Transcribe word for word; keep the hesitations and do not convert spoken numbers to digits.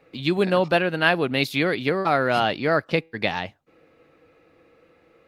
You would know better than I would, Mace. You're you're our uh, you're our kicker guy.